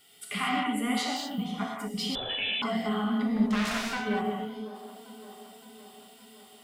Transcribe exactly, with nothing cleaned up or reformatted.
Keine gesellschaftlich akzeptierte Verhandlungen werden.